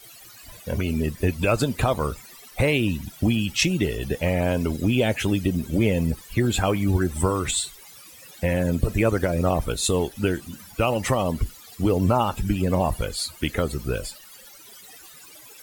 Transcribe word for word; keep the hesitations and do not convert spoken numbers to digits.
I mean, it, it doesn't cover, hey, we cheated and we actually didn't win. Here's how you reverse and put the other guy in office. So there, Donald Trump will not be in office because of this.